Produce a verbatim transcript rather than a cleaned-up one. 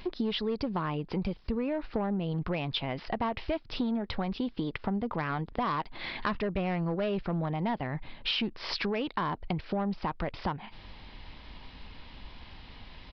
usually divides into three or four main branches about fifteen or twenty feet from the ground that, after bearing away from one another, shoot straight up and form separate summits.